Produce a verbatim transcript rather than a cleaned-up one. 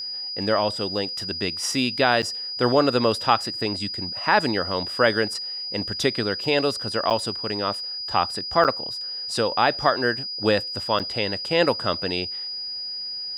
and they're also linked to the Big C. Guys, they're one of the most toxic things you can have in your home, fragrance, in particular candles, because they're also putting off toxic particles. So I partnered with the Fontana Candle Company